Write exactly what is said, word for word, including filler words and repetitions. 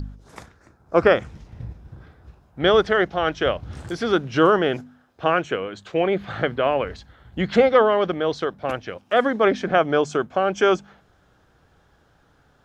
Okay, military poncho. This is a German poncho. It's twenty-five dollars. You can't go wrong with a Milsurp poncho. Everybody should have Milsurp ponchos.